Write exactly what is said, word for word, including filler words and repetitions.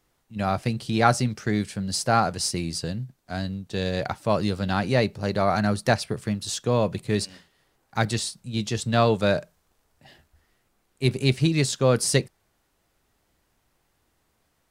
you know, I think he has improved from the start of the season. And uh, I thought the other night, yeah, he played all right, and I was desperate for him to score because mm. I just, you just know that if if he just scored six